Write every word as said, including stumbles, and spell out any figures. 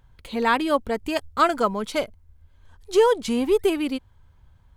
ખેલાડીઓ પ્રત્યે અણગમો છે, જેઓ જેવી તેવી રીતે